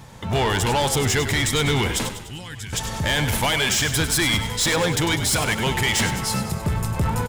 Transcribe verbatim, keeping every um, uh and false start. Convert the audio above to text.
The boys will also showcase the newest, largest, and finest ships at sea sailing to exotic locations.